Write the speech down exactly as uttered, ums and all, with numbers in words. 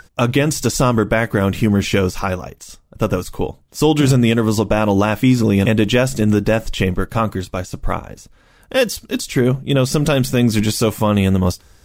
against a somber background, humor shows highlights. I thought that was cool. Soldiers in the intervals of battle laugh easily, and a jest in the death chamber conquers by surprise. It's it's true. You know, sometimes things are just so funny in the most